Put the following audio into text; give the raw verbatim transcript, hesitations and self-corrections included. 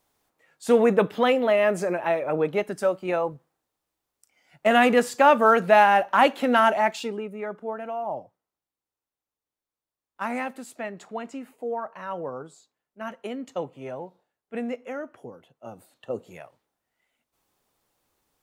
So with the plane lands, and I, I would get to Tokyo, and I discover that I cannot actually leave the airport at all. I have to spend twenty-four hours, not in Tokyo, but in the airport of Tokyo.